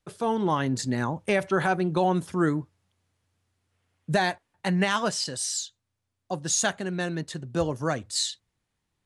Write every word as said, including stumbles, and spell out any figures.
phone lines now after having gone through that analysis of the Second Amendment to the Bill of Rights.